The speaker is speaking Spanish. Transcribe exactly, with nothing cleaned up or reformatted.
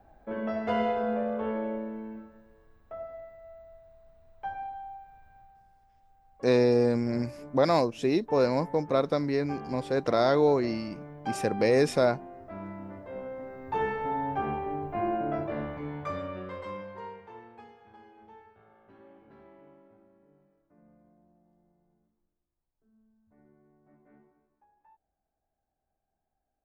Em, bueno, sí, podemos comprar también, no sé, trago y, y cerveza.